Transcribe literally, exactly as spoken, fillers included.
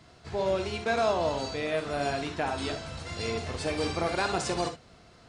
Libero per l'Italia e prosegue il programma. Siamo